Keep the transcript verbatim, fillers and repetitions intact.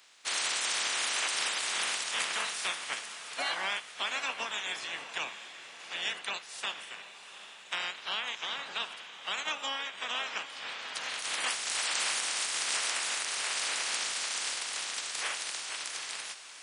I don't know what it is you've got, but you've got something. And I, I loved it. I don't know why, but I loved it.